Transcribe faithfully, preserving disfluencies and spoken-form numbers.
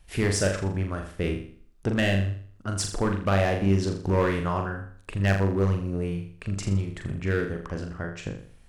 Fear such will be my fate. The man, unsupported by ideas of glory and honor, can never willingly continue to endure their present hardship.